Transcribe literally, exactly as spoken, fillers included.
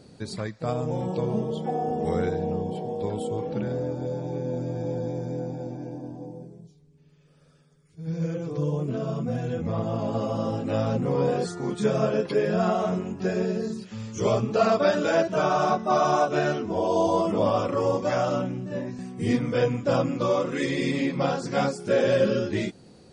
Hay tantos buenos, dos o tres. Perdóname, hermana, no escucharte antes. Yo andaba en la etapa del mono arrogante, inventando rimas, gasté el día.